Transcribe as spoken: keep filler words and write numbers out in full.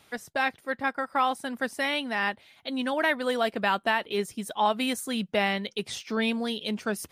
respect for Tucker Carlson for saying that. And you know what I really like about that is he's obviously been extremely introspective